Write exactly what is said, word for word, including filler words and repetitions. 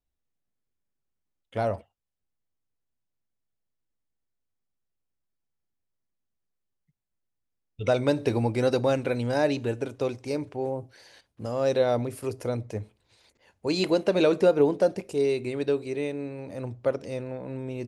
Claro. Totalmente, como que no te pueden reanimar y perder todo el tiempo. No, era muy frustrante. Oye, cuéntame la última pregunta antes que, que yo me tengo que ir en, en un par, en un minuto.